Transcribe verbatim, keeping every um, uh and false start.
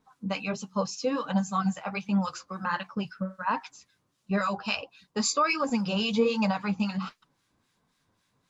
that you're supposed to, and as long as everything looks grammatically correct, you're okay. The story was engaging and everything, and